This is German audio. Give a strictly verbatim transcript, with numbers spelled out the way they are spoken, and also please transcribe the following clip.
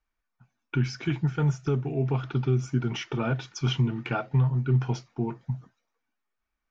Durchs Küchenfenster beobachtete sie den Streit zwischen dem Gärtner und dem Postboten.